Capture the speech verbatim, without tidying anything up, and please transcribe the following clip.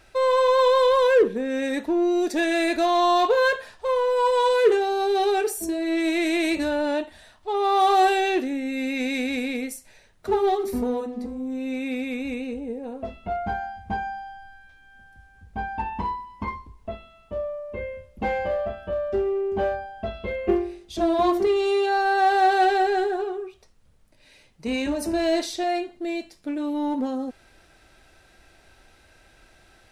Alle gute Gaben, aller Segen, all dies kommt von dir. Schaff die Erd, die uns beschenkt mit Blumen,